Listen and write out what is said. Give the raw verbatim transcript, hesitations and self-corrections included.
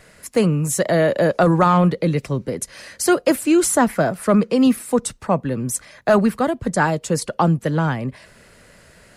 things uh, uh, around a little bit. So if you suffer from any foot problems, uh, we've got a podiatrist on the line.